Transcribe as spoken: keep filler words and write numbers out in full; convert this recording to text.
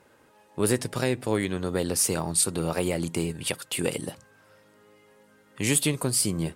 Vous êtes prêts pour une nouvelle séance de réalité virtuelle. Juste une consigne.